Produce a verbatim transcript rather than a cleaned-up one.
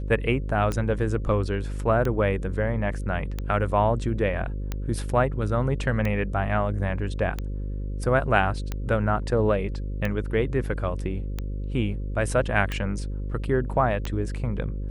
that eight thousand of his opposers fled away the very next night out of all Judea, whose flight was only terminated by Alexander's death. So at last, though not till late, and with great difficulty, he, by such actions, procured quiet to his kingdom,